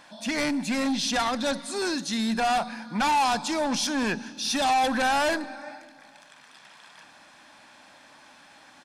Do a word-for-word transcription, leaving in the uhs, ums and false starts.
天天想着自己的，那就是小人。